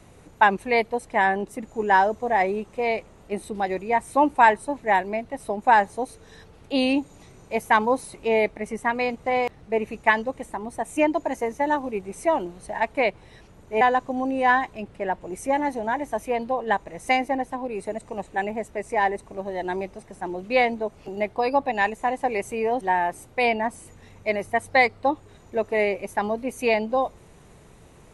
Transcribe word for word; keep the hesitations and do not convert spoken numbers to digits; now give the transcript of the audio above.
panfletos que han circulado por ahí que en su mayoría son falsos, realmente son falsos, y estamos eh, precisamente verificando que estamos haciendo presencia en la jurisdicción, o sea que era la comunidad en que la Policía Nacional está haciendo la presencia en estas jurisdicciones con los planes especiales, con los allanamientos que estamos viendo. En el Código Penal están establecidas las penas en este aspecto. Lo que estamos diciendo